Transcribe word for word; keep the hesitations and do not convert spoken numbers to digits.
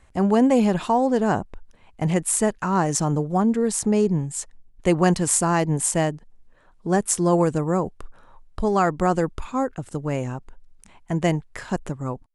And when they had hauled it up, and had set eyes on the wondrous maidens, they went aside and said, "Let's lower the rope, pull our brother part of the way up, and then cut the rope."